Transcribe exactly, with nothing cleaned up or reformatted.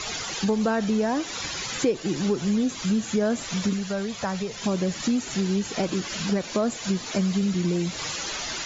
Bombardier said it would miss this year's delivery target for the C Series as it grapples with engine delays.